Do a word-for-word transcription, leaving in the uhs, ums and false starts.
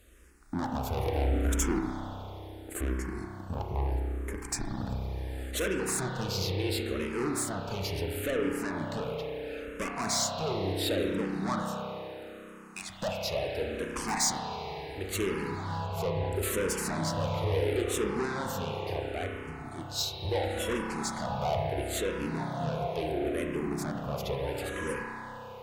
Not too freaky, not my cup of tea, really. It's only got four pieces of music on it, all four pieces are very, very good, but I still would say not one of them is better than the classic material from the first phase of their career. It's a worthy comeback. It's not a pointless comeback, but it's certainly not the be-all and end-all of Phantograph Generator's career.